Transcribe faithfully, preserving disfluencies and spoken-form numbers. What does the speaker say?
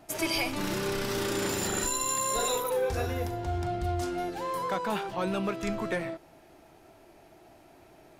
है। काका hall number तीन कुठे आहे?